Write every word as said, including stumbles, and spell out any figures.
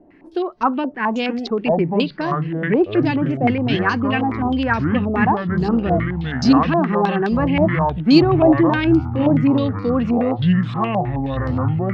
तो अब वक्त आ गया एक छोटी सी ब्रेक का। ब्रेक पे जाने से पहले मैं याद दिलाना चाहूंगी आपको हमारा नंबर। जी हाँ, हमारा नंबर है zero one two nine four zero four zero. जी हाँ, हमारा नंबर